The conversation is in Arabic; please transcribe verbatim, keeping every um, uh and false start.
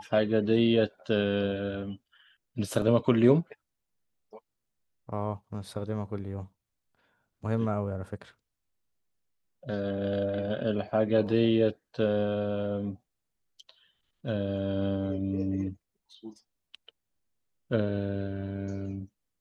الحاجة ديت آه، بنستخدمها كل يوم. اه بنستخدمها كل يوم، مهمة أوي على فكرة. آه، الحاجة ديت آه، آه، آه،